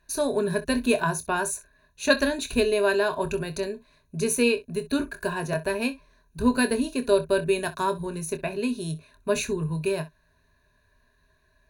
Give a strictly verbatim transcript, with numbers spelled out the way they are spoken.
سو انہتر کے آس پاس شطرنج کھیلنے والا آٹومیٹن جسے دی ترک کہا جاتا ہے دھوکہ دہی کے طور پر بے نقاب ہونے سے پہلے ہی مشہور ہو گیا۔